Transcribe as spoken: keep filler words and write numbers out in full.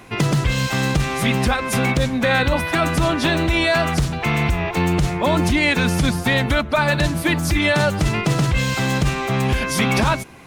Sie tanzen in der Luft ganz ungeniert und jedes System wird bald infiziert. Sie tanzen